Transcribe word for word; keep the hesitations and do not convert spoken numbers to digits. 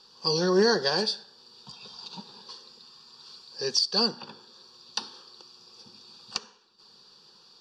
Well, here we are, guys. It's done.